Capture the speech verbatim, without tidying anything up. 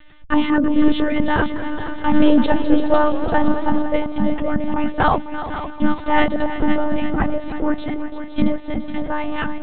I have leisure enough. I may just as well spend some of it in adorning myself, instead of bemoaning my misfortune, innocent as I am.